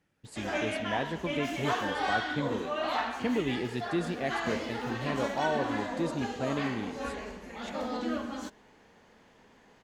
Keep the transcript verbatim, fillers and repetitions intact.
See is Magical Vacations by Kimberly. Kimberly is a Disney expert and can handle all of your Disney planning needs.